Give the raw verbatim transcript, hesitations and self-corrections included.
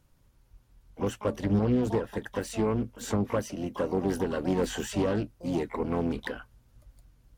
Los patrimonios de afectación son facilitadores de la vida social y económica.